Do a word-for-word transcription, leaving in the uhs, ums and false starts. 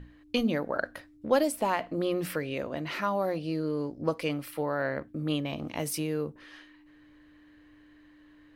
in your work. What does that mean for you, and how are you looking for meaning as you